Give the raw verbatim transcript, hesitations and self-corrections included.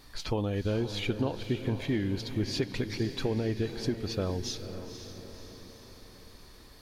Tornadoes should not be confused with cyclically tornadic supercells.